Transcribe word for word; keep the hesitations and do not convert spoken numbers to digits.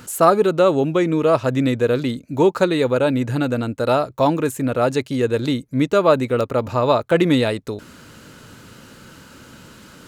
ಸಾವಿರದ ಒಂಬೈನೂರ ಹದಿನೈದರಲ್ಲಿ, ಗೋಖಲೆಯವರ ನಿಧನದ ನಂತರ ಕಾಂಗ್ರೆಸ್ಸಿನ ರಾಜಕೀಯದಲ್ಲಿ ಮಿತವಾದಿಗಳ ಪ್ರಭಾವ ಕಡಿಮೆಯಾಯಿತು.